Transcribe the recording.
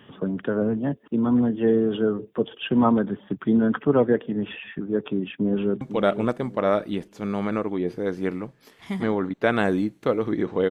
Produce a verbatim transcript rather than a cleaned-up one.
w swoim terenie i mam nadzieję, że podtrzymamy dyscyplinę, która w jakiejś, w jakiejś mierze... Una temporada, y esto no me enorgullece decirlo, me volví tan adicto a los videojuegos.